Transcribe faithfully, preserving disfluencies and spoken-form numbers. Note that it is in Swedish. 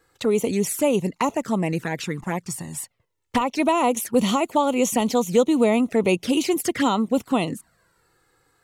that use safe and ethical manufacturing practices. Pack your bags with high-quality essentials you'll be wearing for vacations to come with Quince.